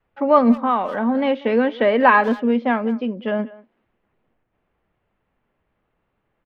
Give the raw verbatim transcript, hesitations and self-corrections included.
是问号，然后那谁跟谁拉的，是不是现在有个竞争？